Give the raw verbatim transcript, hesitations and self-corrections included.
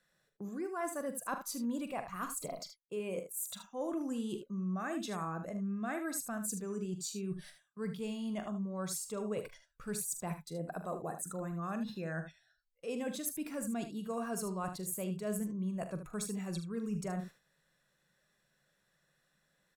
realize that it's up to me to get past it. It's totally my job and my responsibility to regain a more stoic perspective about what's going on here. You know, just because my ego has a lot to say doesn't mean that the person has really done